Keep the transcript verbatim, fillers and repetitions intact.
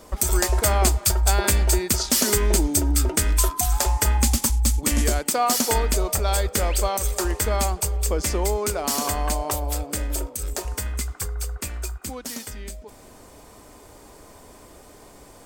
Africa, and it's true. We are talking about the plight of Africa for so long. Put it in.